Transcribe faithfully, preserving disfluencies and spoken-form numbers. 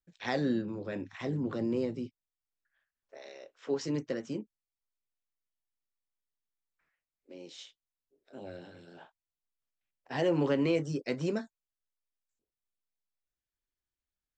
هل المغن... هل المغنية دي آه، فوق سن التلاتين؟ ماشي. آه، هل المغنية دي قديمة؟